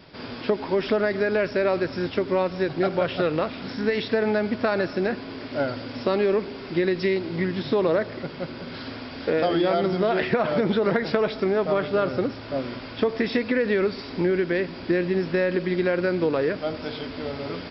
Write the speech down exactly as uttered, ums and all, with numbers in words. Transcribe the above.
Çok hoşlarına giderlerse herhalde sizi çok rahatsız etmiyor, başlarlar. Siz de işlerinden bir tanesini evet. sanıyorum geleceğin gülcüsü olarak e, yanınızda yardımcı, yardımcı evet. olarak çalıştırmaya tabii, başlarsınız. Tabii, tabii. Çok teşekkür ediyoruz Nuri Bey, verdiğiniz değerli bilgilerden dolayı. Ben teşekkür ederim.